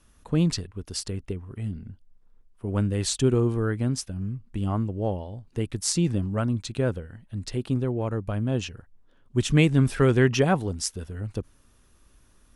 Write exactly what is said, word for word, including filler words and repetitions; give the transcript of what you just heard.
acquainted with the state they were in, for when they stood over against them beyond the wall, they could see them running together and taking their water by measure, which made them throw their javelins thither. The